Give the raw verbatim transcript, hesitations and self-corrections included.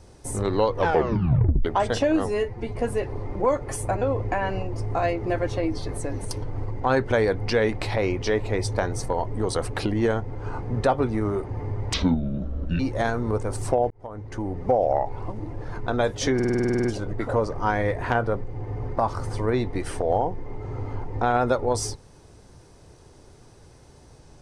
A lot about I chose now. it because it works, I know, and I've never changed it since. I play a J K. J K stands for Joseph Clear. W two E M with a four point two bore. And I choose it because I had a Bach three before. Uh, that was